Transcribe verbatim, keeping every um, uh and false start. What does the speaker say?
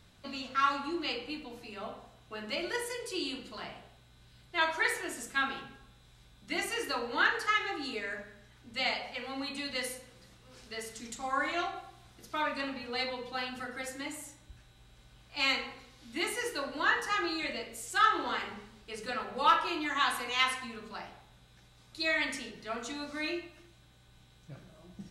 It'll be how you make people feel when they listen to you play. Now, Christmas is coming. This is the one time of year that, and when we do this, this tutorial, it's probably going to be labeled Playing for Christmas. And this is the one time of year that someone is going to walk in your house and ask you to play. Guaranteed. Don't you agree?